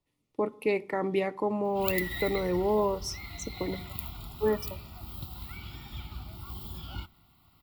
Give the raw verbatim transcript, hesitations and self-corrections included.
porque cambia como el tono de voz, se pone grueso.